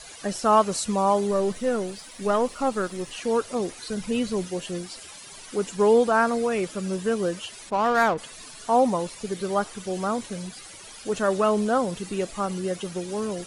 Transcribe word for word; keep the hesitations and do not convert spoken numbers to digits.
I saw the small, low hills, well covered with short oaks and hazel bushes, which rolled on away from the village far out, almost to the Delectable Mountains, which are well known to be upon the edge of the world.